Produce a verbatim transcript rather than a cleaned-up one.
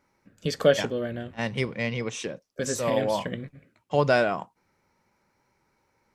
He's questionable yeah. right now. And he and he was shit. With his so, hamstring. Uh, hold that out.